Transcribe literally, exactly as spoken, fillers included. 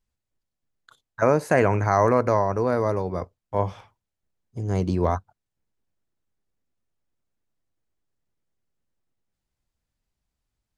แล้วก็ใส่รองเท้ารอดอด้วยวาโลแบบโอ้ยังไงดีวะ